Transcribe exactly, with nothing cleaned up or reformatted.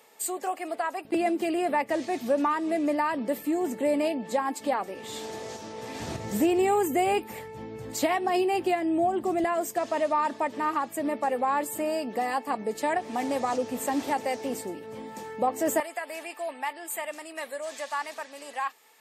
सूत्रों के मुताबिक पीएम के लिए वैकल्पिक विमान में मिला डिफ्यूज ग्रेनेड, जांच के आदेश। जी न्यूज देख, छह महीने के अनमोल को मिला उसका परिवार। पटना हादसे में परिवार से गया था बिछड़, मरने वालों की संख्या तैंतीस हुई। बॉक्सर सरिता देवी को मेडल सेरेमनी में विरोध जताने पर मिली राहत।